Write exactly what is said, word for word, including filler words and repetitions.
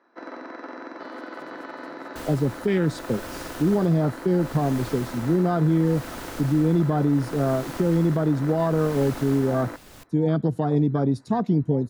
as a fair space. We want to have fair conversations. We're not here to do anybody's, uh, carry anybody's water or to, uh, to amplify anybody's talking points.